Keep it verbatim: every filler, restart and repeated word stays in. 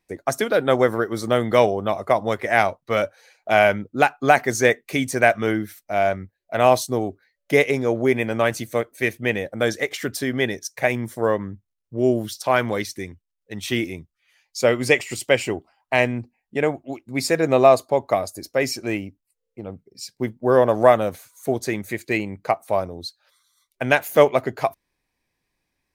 I still don't know whether it was an own goal or not. I can't work it out. But um, La- Lacazette, key to that move. Um, and Arsenal getting a win in the ninety-fifth minute. And those extra two minutes came from Wolves time wasting and cheating. So it was extra special. And, you know, we said in the last podcast, it's basically, you know, it's, we, we're on a run of fourteen, fifteen cup finals. And that felt like a cup